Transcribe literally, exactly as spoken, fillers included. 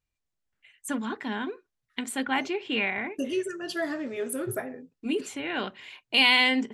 So welcome. I'm so glad you're here. Thank you so much for having me. I'm so excited. Me too. And